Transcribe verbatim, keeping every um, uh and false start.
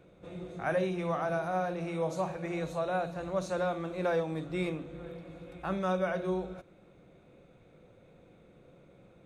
عليه وعلى آله وصحبه صلاة وسلاما إلى يوم الدين. أما بعد،